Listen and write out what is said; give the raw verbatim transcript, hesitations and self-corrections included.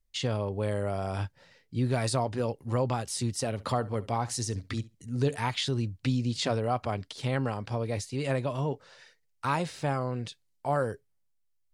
show where uh, you guys all built robot suits out of cardboard boxes and beat actually beat each other up on camera on Public Access T V. And I go, oh, I found art